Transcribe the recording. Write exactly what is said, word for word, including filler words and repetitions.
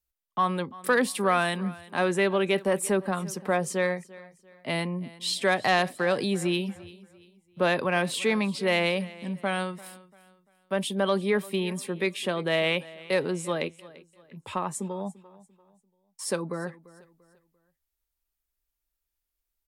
on the first run, I was able to get that SOCOM suppressor and strut F real easy. But when I was streaming today in front of a bunch of Metal Gear fiends for Big Shell Day, it was like impossible. Sober.